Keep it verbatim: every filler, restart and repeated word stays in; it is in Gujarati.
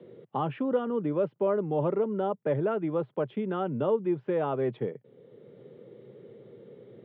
આશુરાનો દિવસ પણ મોહર્રમના પહેલા દિવસ પછીના નવ દિવસે આવે છે.